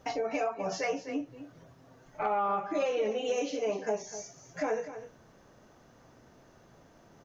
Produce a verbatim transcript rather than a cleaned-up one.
national health or safety, uh, creating a mediation and cons cons